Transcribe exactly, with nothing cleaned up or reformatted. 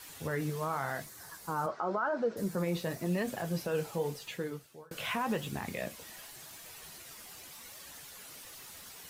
where you are. Uh, a lot of this information in this episode holds true for cabbage maggot.